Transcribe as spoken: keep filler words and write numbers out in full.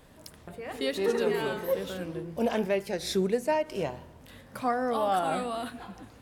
Vier, Vier Stunden. Ja. Vier Stunden. Und an welcher Schule seid ihr? Karawa. Oh, Karawa.